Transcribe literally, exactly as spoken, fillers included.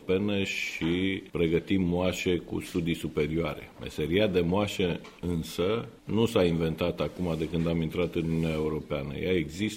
până și pregătim moașe cu studii superioare. Meseria de moașe însă nu s-a inventat acum de când am intrat în Uniunea Europeană. Ea există